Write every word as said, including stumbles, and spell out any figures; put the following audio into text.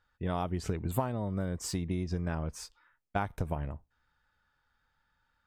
you know, obviously it was vinyl and then it's C Ds and now it's back to vinyl.